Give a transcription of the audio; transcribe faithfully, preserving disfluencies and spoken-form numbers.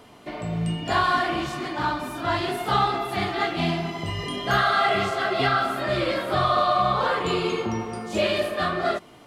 Даришь ты нам свое солнце навек, даришь нам ясные зори, чистом